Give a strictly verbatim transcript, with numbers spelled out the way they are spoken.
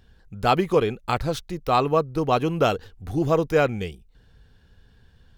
দাবি করেন আঠাশটি তালবাদ্য বাজনদার ভূভারতে আর নেই